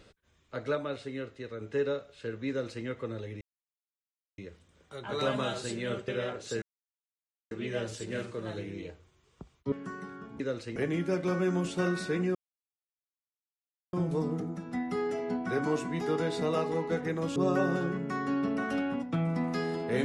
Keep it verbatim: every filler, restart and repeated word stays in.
Aclama al Señor tierra entera, servid al Señor con alegría. Aclama al Señor tierra, servid al Señor con alegría. Venid, aclamemos al Señor. Demos vítores a la roca que nos va.